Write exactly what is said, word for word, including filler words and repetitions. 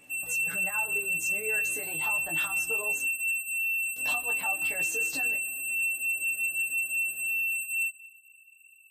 who now leads New York City Health and Hospitals public health care system.